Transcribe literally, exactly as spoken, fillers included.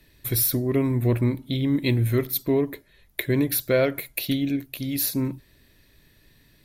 Professuren wurden ihm in Würzburg, Königsberg, Kiel, Gießen